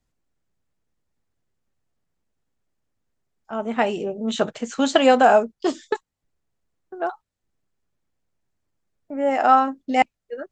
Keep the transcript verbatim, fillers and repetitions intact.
اه دي حقيقي، مش بتحسوش رياضة قوي. لا. اه لا كده.